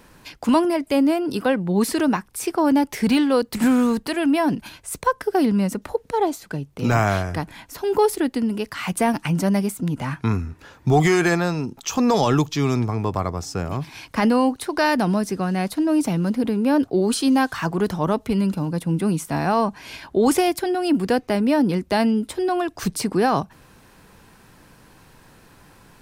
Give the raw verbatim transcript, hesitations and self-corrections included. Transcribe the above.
구멍 낼 때는 이걸 못으로 막 치거나 드릴로 두루루 뚫으면 스파크가 일면서 폭발할 수가 있대요. 네. 그러니까 송곳으로 뚫는 게 가장 안전하겠습니다. 음, 목요일에는 촛농 얼룩 지우는 방법 알아봤어요. 간혹 초가 넘어지거나 촛농이 잘못 흐르면 옷이나 가구를 더럽히는 경우가 종종 있어요. 옷에 촛농이 묻었다면 일단 촛농을 굳히고요.